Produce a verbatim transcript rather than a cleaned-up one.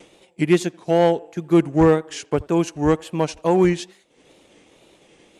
It is a call to good works, but those works must always